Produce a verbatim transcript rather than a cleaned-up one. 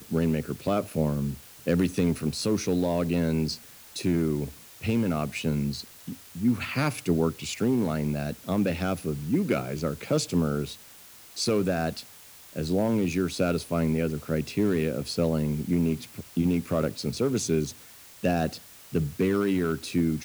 Rainmaker platform, everything from social logins to payment options, you have to work to streamline that on behalf of you guys, our customers, so that as long as you're satisfying the other criteria of selling unique unique products and services, that the barrier to